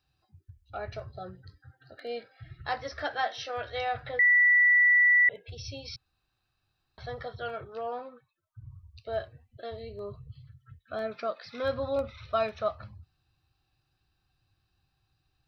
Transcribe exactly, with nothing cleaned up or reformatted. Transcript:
Or drop them. Okay, I just cut that short there because pieces. I think I've done it wrong, but there you go. Fire truck's movable. Fire truck.